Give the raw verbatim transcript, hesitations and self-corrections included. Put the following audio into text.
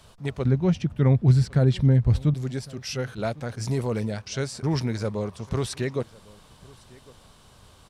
niepodległości, którą uzyskaliśmy po stu dwudziestu trzech latach zniewolenia przez różnych zaborców pruskiego.